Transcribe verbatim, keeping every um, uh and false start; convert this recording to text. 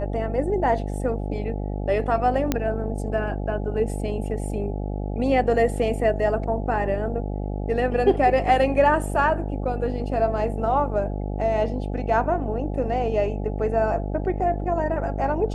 tem a mesma idade que o seu filho. Daí eu tava lembrando assim, da, da adolescência, assim, minha adolescência dela comparando. E lembrando que era, era engraçado que quando a gente era mais nova, é, a gente brigava muito, né? E aí depois ela. Foi porque, porque ela era, era muito